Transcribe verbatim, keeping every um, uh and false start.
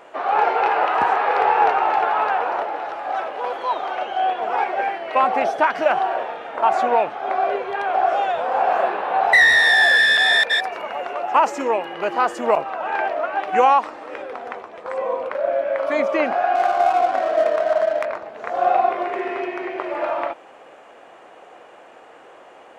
Advantage tackler. Has to roll. Has to roll, but has to roll. You are fifteen.